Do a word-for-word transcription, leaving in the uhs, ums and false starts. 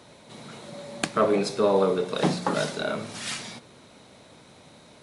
Probably going to spill all over the place, but um,